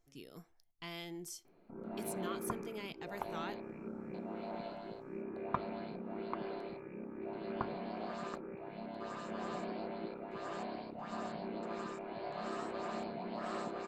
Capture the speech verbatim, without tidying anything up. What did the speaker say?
you. And it's not something I ever thought.